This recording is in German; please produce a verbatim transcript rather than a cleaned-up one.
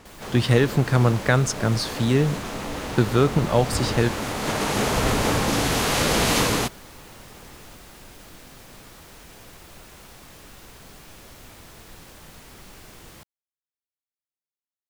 Durch Helfen kann man ganz, ganz viel bewirken, auch sich helfen.